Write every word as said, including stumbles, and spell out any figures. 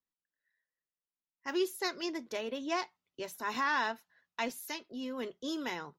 Have you sent me the data yet? Yes, I have. I sent you an email